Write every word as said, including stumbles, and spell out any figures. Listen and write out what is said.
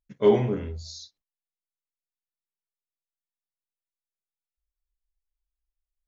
Omens